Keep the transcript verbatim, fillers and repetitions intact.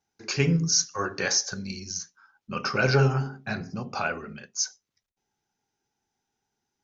Kings or destinies, no treasure and no pyramids.